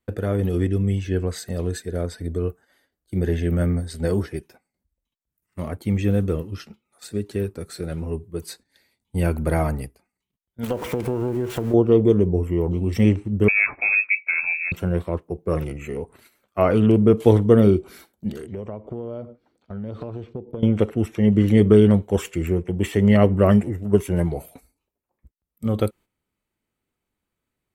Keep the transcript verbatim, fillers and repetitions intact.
právě neuvědomí, že vlastně Alois Jirásek byl tím režimem zneužit. No a tím, že nebyl už na světě, tak se nemohl vůbec nějak bránit. Tak se to je samozřejmě nebo, že jo, už byl se nechat popelnit, že jo. A i kdyby pohřbený do takové a nechal se popelnit, tak tu stejně by z něj byly jenom kosti, že jo, to by se nějak bránit už vůbec nemohl. No tak